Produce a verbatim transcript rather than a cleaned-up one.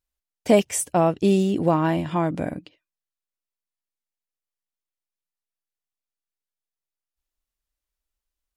Text av E Y Harburg.